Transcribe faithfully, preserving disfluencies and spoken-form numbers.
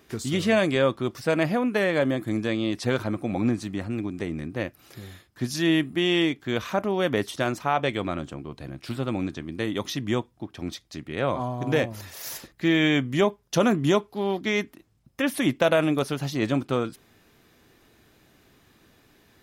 바뀌었어요. 이게 희한한 게요. 그 부산의 해운대에 가면 굉장히 제가 가면 꼭 먹는 집이 한 군데 있는데 네. 그 집이 그 하루에 매출이 한 사백여만 원 정도 되는 줄 서서 먹는 집인데 역시 미역국 정식집이에요. 아. 근데 그 미역 저는 미역국이 뜰 수 있다라는 것을 사실 예전부터